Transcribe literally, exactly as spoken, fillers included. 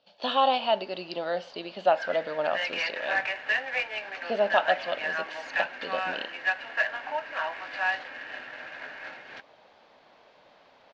thought I had to go to university because that's what everyone else was doing. Because I thought that's what was expected of me.